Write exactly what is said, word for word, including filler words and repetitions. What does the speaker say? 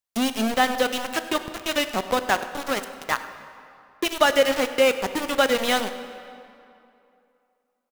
비인간적인 학교 폭력을 겪었다고 통보했습니다. 팀 과제를 할 때 같은 조가 되면